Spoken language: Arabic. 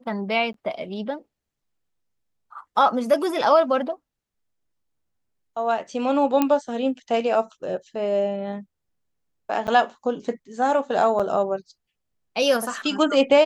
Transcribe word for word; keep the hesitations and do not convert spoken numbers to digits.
كان باعت تقريبا. اه مش ده الجزء الاول برضو؟ هو تيمون وبومبا سهرين في تالي اه في في في اغلب في كل في ظهروا في الاول اه برضه. ايوه بس صح في انا جزء فاكرة. تاني